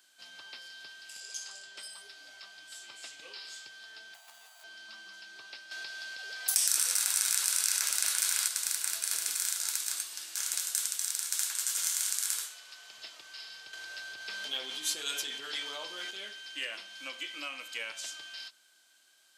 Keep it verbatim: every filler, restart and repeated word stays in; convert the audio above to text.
Now, would you say that's a dirty weld right there? Yeah, no, not enough gas.